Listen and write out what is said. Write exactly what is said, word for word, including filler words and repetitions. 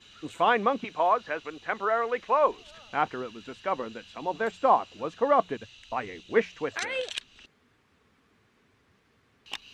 Fine Monkey Paws has been temporarily closed after it was discovered that some of their stock was corrupted by a wish twister.